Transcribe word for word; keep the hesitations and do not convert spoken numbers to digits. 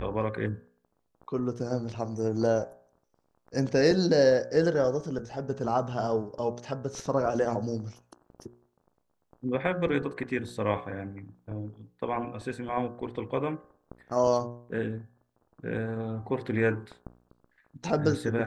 اخبارك ايه؟ كله تمام الحمد لله. انت ايه ال- ايه الرياضات اللي بتحب تلعبها او او بتحب تتفرج عليها عموما؟ بحب الرياضات كتير الصراحة يعني آه، طبعا أساسي معاهم كرة القدم. اه. آه، آه، كرة اليد. بتحب آه، سباحة.